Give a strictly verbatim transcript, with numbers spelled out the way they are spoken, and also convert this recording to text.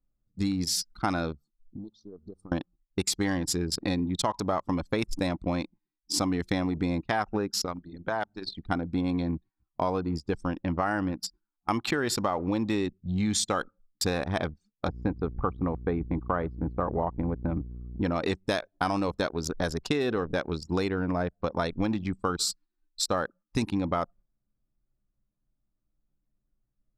these kind of mixture of different experiences. And you talked about from a faith standpoint, some of your family being Catholic, some being Baptist, you kind of being in all of these different environments. I'm curious about, when did you start to have a sense of personal faith in Christ and start walking with him? You know, if that, I don't know if that was as a kid or if that was later in life, but like, when did you first start thinking about